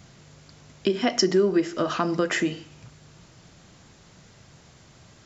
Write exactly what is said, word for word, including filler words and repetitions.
It had to do with a humble tree.